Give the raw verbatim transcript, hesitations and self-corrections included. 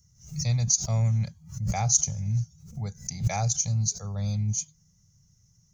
in its own bastion, with the bastions arranged